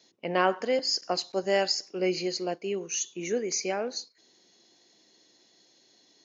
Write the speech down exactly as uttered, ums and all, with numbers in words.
En altres, els poders legislatius i judicials.